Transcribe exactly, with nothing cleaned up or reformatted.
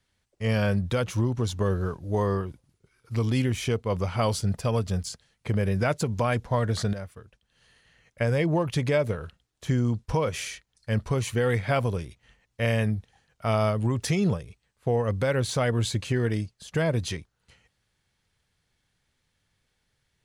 and Dutch Ruppersberger were the leadership of the House Intelligence Committee. That's a bipartisan effort. And they worked together to push and push very heavily and uh, routinely for a better cybersecurity strategy.